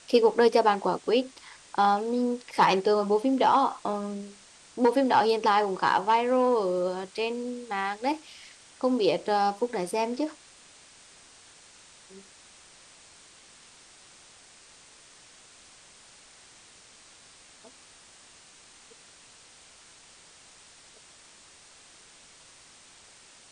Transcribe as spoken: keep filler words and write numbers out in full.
Khi cuộc đời cho bạn quả quýt, uh, mình khá ấn tượng với bộ phim đó. Ờ, bộ phim đó hiện tại cũng khá viral ở trên mạng đấy. Không biết uh, Phúc đã xem chứ?